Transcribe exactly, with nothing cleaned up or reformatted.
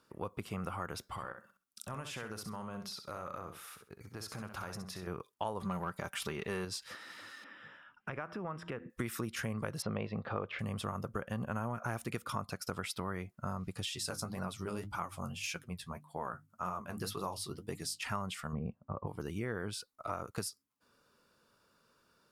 what became the hardest part. I want to share this moment uh, of, this kind of ties into all of my work actually, is I got to once get briefly trained by this amazing coach. Her name's Rhonda Britton. And I, I have to give context of her story um, because she said something that was really powerful and it shook me to my core. Um, and this was also the biggest challenge for me uh, over the years because uh,